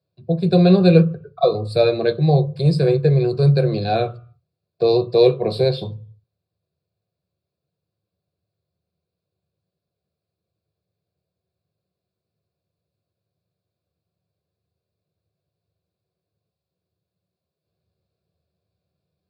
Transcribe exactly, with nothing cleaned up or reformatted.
Un poquito menos de lo esperado, o sea, demoré como quince veinte minutos en terminar todo, todo el proceso.